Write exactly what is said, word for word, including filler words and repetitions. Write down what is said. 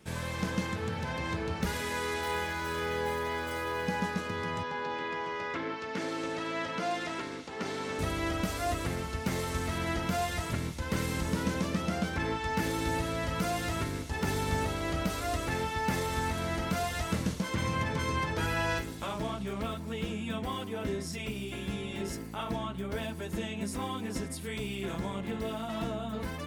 I want your disease. I want your everything as long as it's free. I want your love.